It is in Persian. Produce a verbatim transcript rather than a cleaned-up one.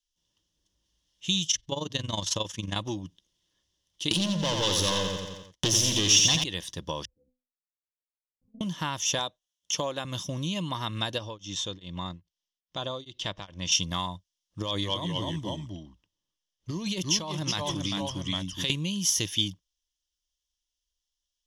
هیچ باد ناصافی نبود که این بابازار به زیرش نگرفته باشد. اون هفت شب چالم خونی محمد حاجی سلیمان برای کپرنشینا رایگان بود. بود. روی, روی چاه متوری, متوری خیمه‌ای سفید